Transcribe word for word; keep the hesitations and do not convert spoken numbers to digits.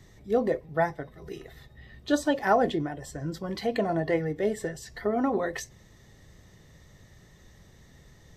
you'll get rapid relief. Just like allergy medicines, when taken on a daily basis, Corona works